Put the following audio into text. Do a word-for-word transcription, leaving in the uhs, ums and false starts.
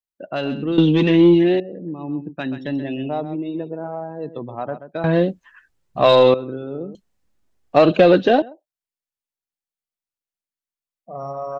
Elbrus भी नहीं है। माउंट कंचनजंगा भी नहीं लग रहा है, तो भारत का है। और और क्या बचा?